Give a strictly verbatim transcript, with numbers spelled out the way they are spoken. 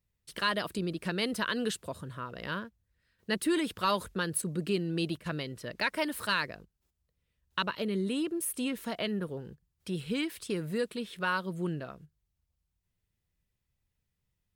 ich gerade auf die Medikamente angesprochen habe, ja. Natürlich braucht man zu Beginn Medikamente, gar keine Frage. Aber eine Lebensstilveränderung, die hilft hier wirklich wahre Wunder.